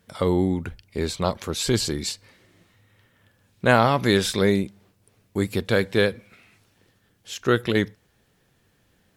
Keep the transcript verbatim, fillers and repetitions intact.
ode is not for sissies. Now, obviously, we could take that strictly